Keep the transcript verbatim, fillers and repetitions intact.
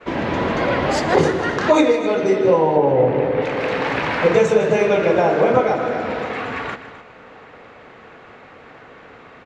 Muy bien, gordito. Ya se le está yendo el catarro. Ven para acá.